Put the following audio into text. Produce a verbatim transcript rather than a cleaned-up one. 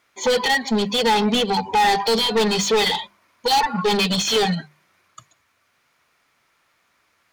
Fue transmitida en vivo para toda Venezuela por Venevisión.